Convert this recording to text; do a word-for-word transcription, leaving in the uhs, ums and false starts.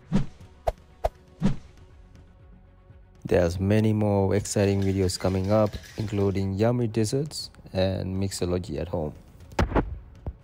There's many more exciting videos coming up, including yummy desserts and mixology at home.